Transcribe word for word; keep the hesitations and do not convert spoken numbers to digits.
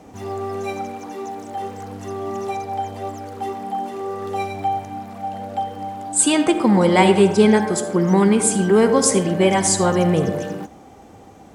Siente como el aire llena tus pulmones y luego se libera suavemente.